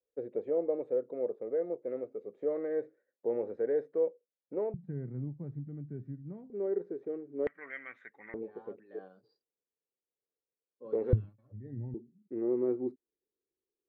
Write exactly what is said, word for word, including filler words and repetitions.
esta situación, vamos a ver cómo resolvemos, tenemos estas opciones, podemos hacer esto. No, se redujo a simplemente decir, no, no hay recesión, no hay problemas económicos. Entonces, también, ¿no? Nada más buscar